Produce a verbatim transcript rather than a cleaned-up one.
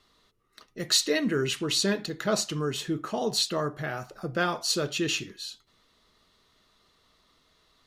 Extenders were sent to customers who called StarPath about such issues.